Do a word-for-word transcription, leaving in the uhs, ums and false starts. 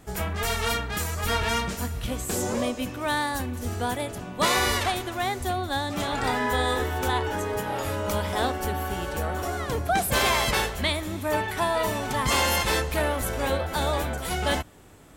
A kiss may be grand, but it won't pay the rental on your humble flat, or help to feed your pussycat. Men grow cold as girls grow old, but